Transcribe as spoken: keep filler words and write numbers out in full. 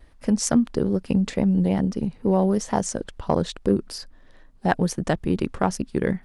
consumptive-looking trim dandy who always has such polished boots. That was the deputy prosecutor.